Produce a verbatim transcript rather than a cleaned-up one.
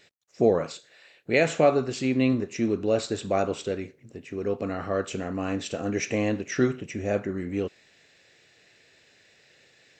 for us. We ask, Father, this evening that you would bless this Bible study, that you would open our hearts and our minds to understand the truth that you have to reveal.